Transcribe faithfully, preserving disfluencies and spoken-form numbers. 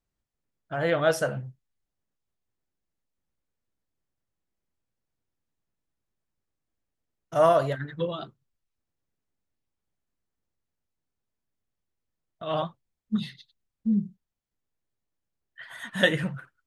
ايوه مثلا. اه يعني هو. اه. ايوه.